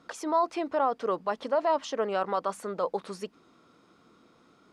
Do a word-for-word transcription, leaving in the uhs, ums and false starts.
Maksimal temperaturu Bakıda və Abşeron yarımadasında otuz iki